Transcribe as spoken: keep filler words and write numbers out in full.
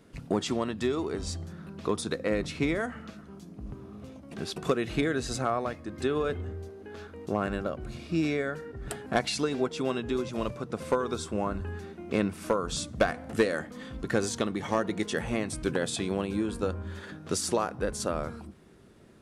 What you want to do is go to the edge here, just put it here. This is how I like to do it. Line it up here. Actually, what you want to do is you want to put the furthest one in first, back there, because it's going to be hard to get your hands through there. So you want to use the the slot that's uh,